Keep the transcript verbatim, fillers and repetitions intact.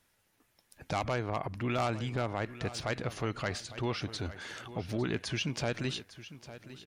Dabei war Abdullah ligaweit der zweiterfolgreichste Torschütze, obwohl er zwischenzeitlich